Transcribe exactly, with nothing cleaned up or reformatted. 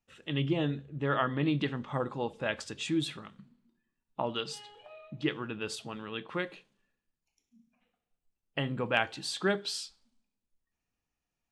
And again, there are many different particle effects to choose from. I'll just get rid of this one really quick and go back to scripts.